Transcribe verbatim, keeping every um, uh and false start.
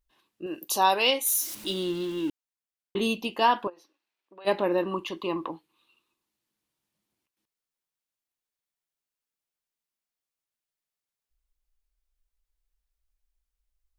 ¿sabes? Y política, pues voy a perder mucho tiempo.